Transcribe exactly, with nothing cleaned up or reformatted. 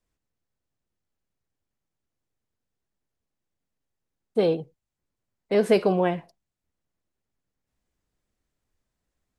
Sei. Eu sei como é.